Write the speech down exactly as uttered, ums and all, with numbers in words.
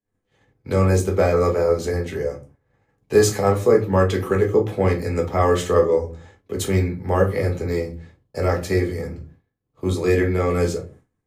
known as the Battle of Alexandria. This conflict marked a critical point in the power struggle between Mark Antony and Octavian, who was later known as